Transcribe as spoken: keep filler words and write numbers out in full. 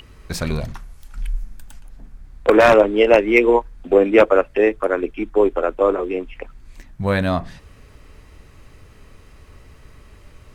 Te saludan. Hola Daniela, Diego, buen día para ustedes, para el equipo y para toda la audiencia. Bueno,